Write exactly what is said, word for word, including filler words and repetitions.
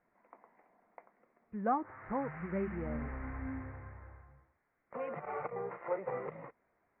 Blog Talk Radio.